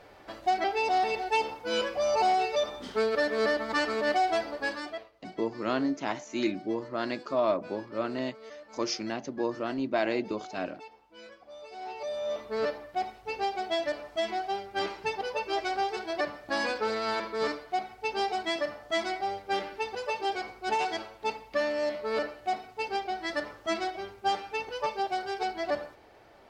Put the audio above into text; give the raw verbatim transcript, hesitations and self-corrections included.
بحران تحصیل، بحران کار، بحران خشونت، بحرانی برای دختران.